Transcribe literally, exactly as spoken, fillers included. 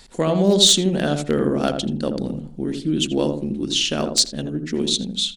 Cromwell soon after arrived in Dublin, where he was welcomed with shouts and rejoicings.